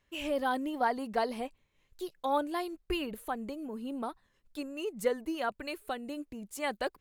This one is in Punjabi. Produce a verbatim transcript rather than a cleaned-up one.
ਹੈਰਾਨੀ ਵਾਲੀ ਗੱਲ ਹੈ ਕੀ ਔਨਲਾਈਨ ਭੀਡ ਫੰਡਿੰਗ ਮੁਹਿੰਮਾਂ ਕਿੰਨੀ ਜਲਦੀ ਆਪਣੇ ਫੰਡਿੰਗ ਟੀਚਿਆਂ ਤੱਕ